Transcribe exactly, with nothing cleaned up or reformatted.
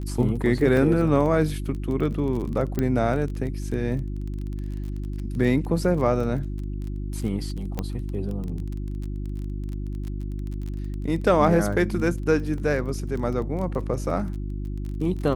Sim, porque querendo ou não, a estrutura do, da culinária tem que ser bem conservada, né? Sim, sim, com certeza, meu amigo. Então, a e respeito aí... desse, da de ideia, você tem mais alguma para passar? Então,